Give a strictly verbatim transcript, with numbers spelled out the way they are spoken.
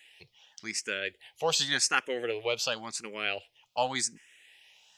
At least uh, forces you to stop over to the website once in a while. Always